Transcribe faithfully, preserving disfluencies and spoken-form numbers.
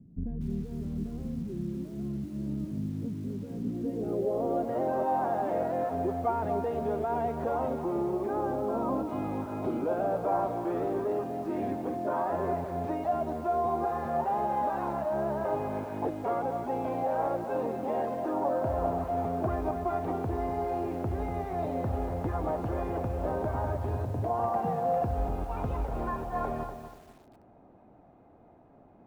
We're fighting danger like kung fu. The love I feel is deep inside. The others don't matter. It's honestly us against the world. We're the perfect team. You're my dream, and I just want it.